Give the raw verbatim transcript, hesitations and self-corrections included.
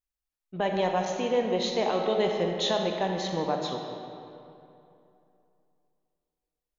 Baina baziren beste autodefentsa mekanismo batzuk.